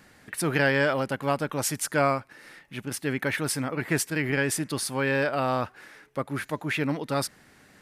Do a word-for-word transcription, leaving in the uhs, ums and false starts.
Tak co hraje, ale taková ta klasická, že prostě vykašle si na orchestr, hraje si to svoje a pak už, pak už jenom otázka.